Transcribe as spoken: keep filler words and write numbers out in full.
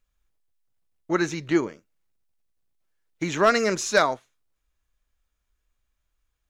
What is he doing? He's running himself